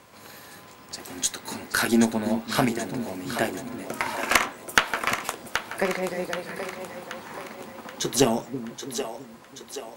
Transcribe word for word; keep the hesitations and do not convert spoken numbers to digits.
じゃあちょっとこの鍵のこの刃みたいなところも痛いので、ガリガリガリガリガリガリガリガリ、ちょっとじゃあちょっとじゃあちょっとじゃあ